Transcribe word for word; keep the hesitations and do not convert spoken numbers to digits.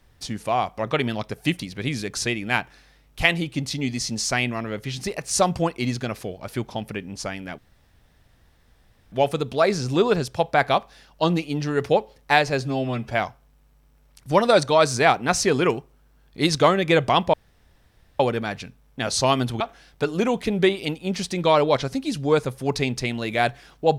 too far. But I got him in like the fifties, but he's exceeding that. Can he continue this insane run of efficiency? At some point, it is going to fall. I feel confident in saying that. While for the Blazers, Lillard has popped back up on the injury report, as has Norman Powell. If one of those guys is out, Nasir Little is going to get a bump, I would imagine. Now, Simons will go, but Little can be an interesting guy to watch. I think he's worth a fourteen-team league ad, while